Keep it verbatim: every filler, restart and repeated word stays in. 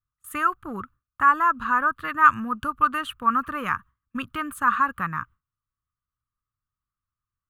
ᱥᱮᱣᱯᱩᱨ ᱛᱟᱞᱟ ᱵᱷᱟᱨᱚᱛ ᱨᱮᱱᱟᱜ ᱢᱚᱫᱽᱫᱷᱚ ᱯᱨᱚᱫᱮᱥ ᱯᱚᱱᱚᱛ ᱨᱮᱭᱟᱜ ᱢᱤᱫᱴᱮᱱ ᱥᱟᱦᱟᱨ ᱠᱟᱱᱟ ᱾